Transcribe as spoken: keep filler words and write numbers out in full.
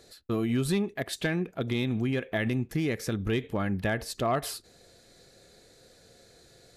So using extend, again we are adding three X L breakpoint that starts